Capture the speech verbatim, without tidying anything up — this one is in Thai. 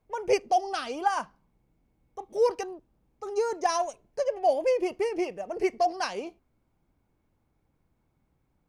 มันผิดตรงไหนล่ะก็พูดกันต้องยืดยาวก็จะมาบอกว่าพี่ผิดพี่ผิดอ่ะมันผิดตรงไหน